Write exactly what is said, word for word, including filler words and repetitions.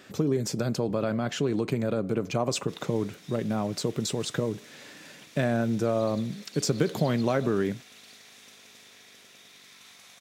completely incidental, but I'm actually looking at a bit of JavaScript code right now. It's open source code. And um, it's a Bitcoin library.